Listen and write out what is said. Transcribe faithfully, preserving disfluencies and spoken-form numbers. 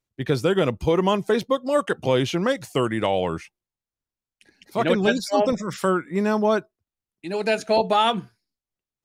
because they're going to put them on Facebook Marketplace and make thirty dollars. Fucking leave something for, for, you know what? You know what that's called, Bob?